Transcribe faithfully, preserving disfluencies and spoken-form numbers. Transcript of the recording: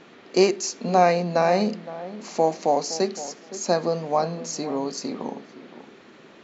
eight nine nine four four six seven one zero zero